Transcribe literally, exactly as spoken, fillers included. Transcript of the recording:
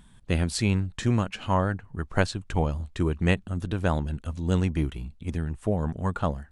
They have seen too much hard, repressive toil to admit of the development of lily beauty, either in form or color.